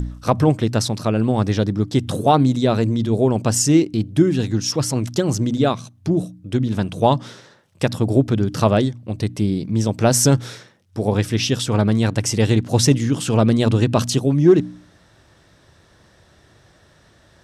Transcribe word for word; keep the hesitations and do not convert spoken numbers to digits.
Rappelons que l'État central allemand a déjà débloqué trois milliards et demi d'euros l'an passé et deux virgule soixante-quinze milliards pour deux mille vingt-trois. Quatre groupes de travail ont été mis en place pour réfléchir sur la manière d'accélérer les procédures, sur la manière de répartir au mieux les